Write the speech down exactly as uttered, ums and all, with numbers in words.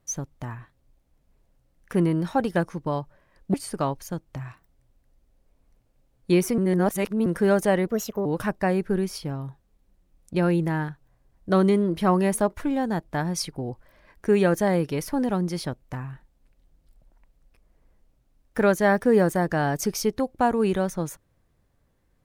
있었다. 그는 허리가 굽어 물 수가 없었다. 예수님은 어색민 그 여자를 보시고 가까이 부르시어 여인아, 너는 병에서 풀려났다 하시고 그 여자에게 손을 얹으셨다. 그러자 그 여자가 즉시 똑바로 일어서서